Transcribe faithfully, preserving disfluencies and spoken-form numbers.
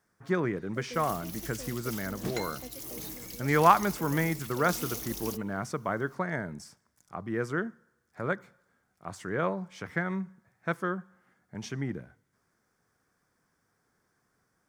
Gilead and Bashan, because he was a man of war. And the allotments were made to the rest of the people of Manasseh by their clans: Abiezer, Helek, Asriel, Shechem, Hefer, and Shemida.